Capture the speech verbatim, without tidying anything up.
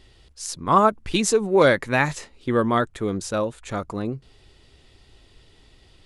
"Smart piece of work, that," he remarked to himself, chuckling.